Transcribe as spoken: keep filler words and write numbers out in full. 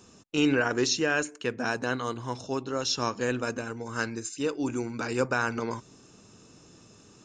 این روشی است که بعدا آنها خود را شاغل و در مهندسی علوم و یا برنامه‌های